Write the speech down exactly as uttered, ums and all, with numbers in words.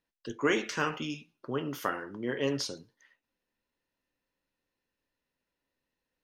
The Grey County wind farm near Ensign